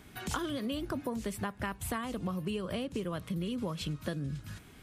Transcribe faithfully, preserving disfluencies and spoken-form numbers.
អស់លោកអ្នកនាងកំពុងតែស្ដាប់ការផ្សាយរបស់ V O A ពីរដ្ឋធានី Washington